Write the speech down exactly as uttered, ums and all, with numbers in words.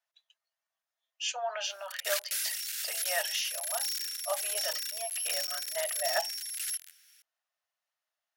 Soenen se noch hieltyd tegearre sjonge of wie dat ien kear mar net wer?